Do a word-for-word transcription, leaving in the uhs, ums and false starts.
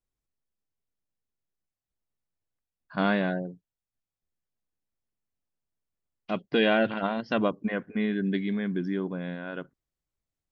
हाँ यार। अब तो यार हाँ, सब अपनी अपनी जिंदगी में बिजी हो गए हैं यार अब।